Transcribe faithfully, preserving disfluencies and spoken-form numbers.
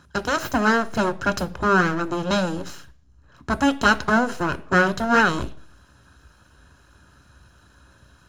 I guess they all feel pretty poor when they leave, but they get over it right away.